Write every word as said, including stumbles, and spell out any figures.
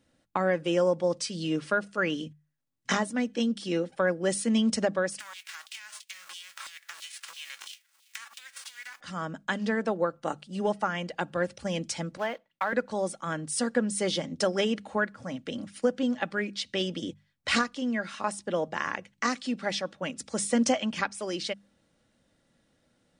are available to you for free as my thank you for listening to the Birth Story podcast and being part of this community. At birth story dot com, under the workbook, you will find a birth plan template, articles on circumcision, delayed cord clamping, flipping a breech baby, packing your hospital bag, acupressure points, placenta encapsulation,